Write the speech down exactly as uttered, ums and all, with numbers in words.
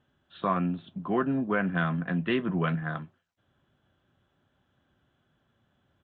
sons Gordon Wenham and David Wenham